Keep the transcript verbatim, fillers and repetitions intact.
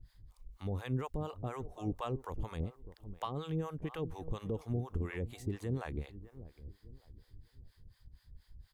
মহেন্দ্ৰপাল আৰু শূৰপাল প্ৰথমে পাল নিয়ন্ত্ৰিত ভূখণ্ডসমূহ ধৰি ৰাখিছিল যেন লাগে।